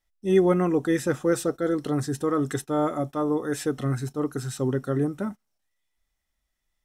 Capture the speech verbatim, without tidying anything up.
Y bueno, lo que hice fue sacar el transistor al que está atado ese transistor que se sobrecalienta.